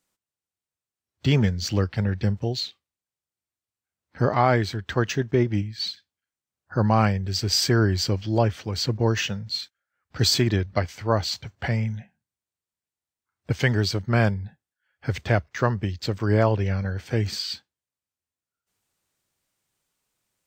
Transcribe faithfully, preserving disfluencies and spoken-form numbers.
Demons lurk in her dimples. Her eyes are tortured babies. Her mind is a series of lifeless abortions preceded by thrusts of pain. The fingers of men have tapped drumbeats of reality on her face.